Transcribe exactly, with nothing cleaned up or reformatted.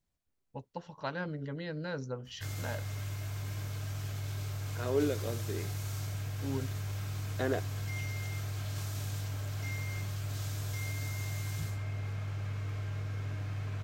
متفق عليها من جميع الناس، ده مفيش خلاف. هقول لك قصدي ايه. قول. انا